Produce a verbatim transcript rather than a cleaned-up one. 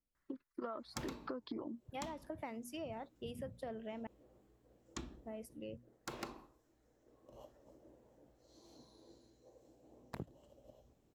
Plastic का क्यों यार? आजकल फैंसी है यार, यही सब चल रहे हैं मैं इसलिए।